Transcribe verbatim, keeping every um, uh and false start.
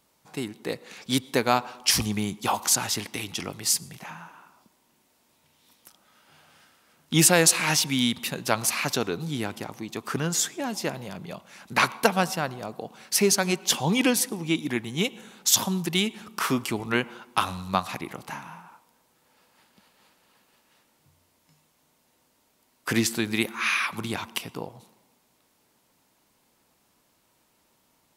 때일 때, 이때가 주님이 역사하실 때인 줄로 믿습니다. 이사야 사십이 장 사 절은 이야기하고 있죠. 그는 쇠하지 아니하며 낙담하지 아니하고 세상에 정의를 세우기에 이르리니 섬들이 그 교훈을 앙망하리로다. 그리스도인들이 아무리 약해도